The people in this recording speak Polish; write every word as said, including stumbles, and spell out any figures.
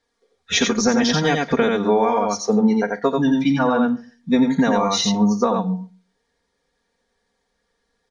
Wśród zamieszania, które wywołała swym nietaktownym finałem, wymknęła się z domu.